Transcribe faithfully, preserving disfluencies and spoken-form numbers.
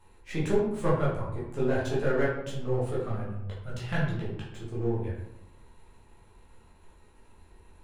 She took from her pocket the letter direct to Norfolk Island and handed it to the lawyer.